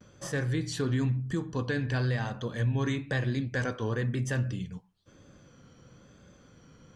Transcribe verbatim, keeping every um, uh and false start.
al servizio di un più potente alleato e morì per l'imperatore bizantino.